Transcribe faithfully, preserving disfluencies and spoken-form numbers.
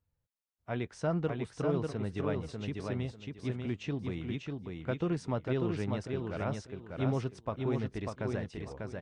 Александр, Александр устроился на диване с чипсами, с чипсами и включил боевик, боевик, который смотрел который уже несколько раз, несколько раз и может спокойно и может пересказать, пересказать